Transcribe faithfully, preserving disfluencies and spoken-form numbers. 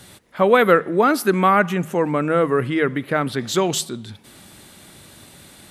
However, once the margin for maneuver here becomes exhausted,